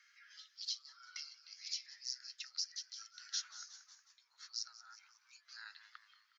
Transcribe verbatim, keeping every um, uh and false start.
Ikinyamitende ikinyabiziga cyose kigendeshwa n'ingufu z'abantu nk'igare